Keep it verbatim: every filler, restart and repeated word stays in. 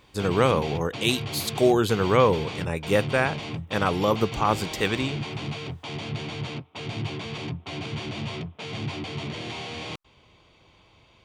in a row or eight scores in a row, and I get that, and I love the positivity.